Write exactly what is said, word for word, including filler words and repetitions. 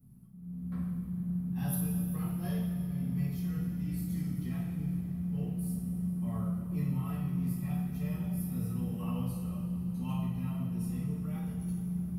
As with the front leg, I need to make sure that these two jacking bolts are in line with these capper channels, as it'll allow us to lock it down with this angle bracket.